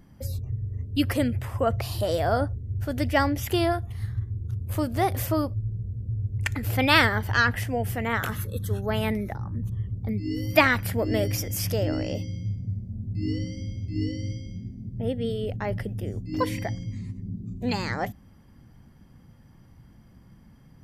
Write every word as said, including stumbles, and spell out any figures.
you can prepare for the jump scare. For the for FNAF, actual FNAF, it's random, and that's what makes it scary. Maybe I could do push trap now.